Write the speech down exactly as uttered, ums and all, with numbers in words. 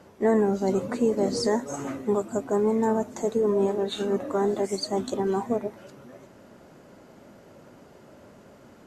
none ubu bari kwibaza ngo Kagame naba atari umuyobozi ubu u Rwanda ruzagira amahoro